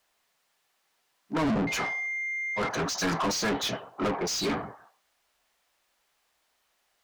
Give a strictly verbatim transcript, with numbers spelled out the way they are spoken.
No mucho, porque usted cosecha lo que siembra.